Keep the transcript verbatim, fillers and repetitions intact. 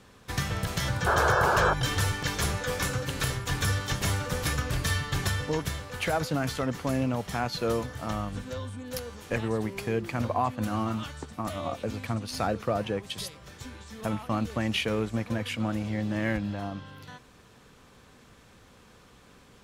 Well, Travis and I started playing in El Paso um, everywhere we could, kind of off and on, uh, as a kind of a side project, just having fun, playing shows, making extra money here and there. And um,